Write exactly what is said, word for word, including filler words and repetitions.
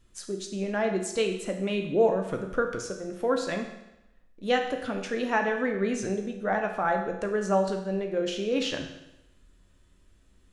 which the United States had made war for the purpose of enforcing. Yet the country had every reason to be gratified with the result of the negotiation.